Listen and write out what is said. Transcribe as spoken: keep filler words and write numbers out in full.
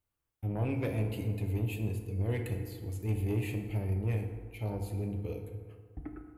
Among the anti-interventionist Americans was aviation pioneer Charles Lindbergh.